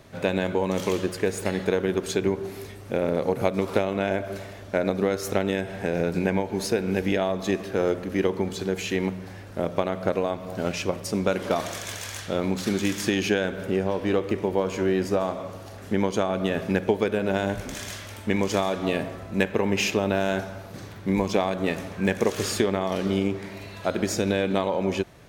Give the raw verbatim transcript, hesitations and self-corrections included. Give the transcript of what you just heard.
té nebo oné politické strany, které byly dopředu odhadnutelné. Na druhé straně nemohu se nevyjádřit k výrokům především pana Karla Schwarzenberga. Musím říci, že jeho výroky považuji za mimořádně nepovedené, mimořádně nepromyšlené, mimořádně neprofesionální, a kdyby se nejednalo o muže